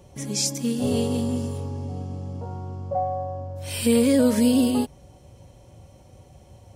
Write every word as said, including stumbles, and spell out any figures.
Existir, eu vi.